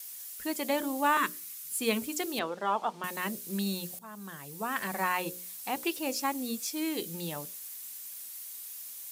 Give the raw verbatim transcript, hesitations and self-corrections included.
เพื่อจะได้รู้ว่าเสียงที่เจ้าเหมียวร้องออกมานั้นมีความหมายว่าอะไรแอปพลิเคชันนี้ชื่อเหมียว